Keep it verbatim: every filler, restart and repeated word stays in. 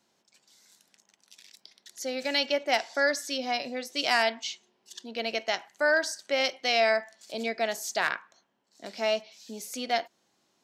So you're going to get that first, see, here's the edge. You're going to get that first bit there, and you're going to stop. Okay? And you see that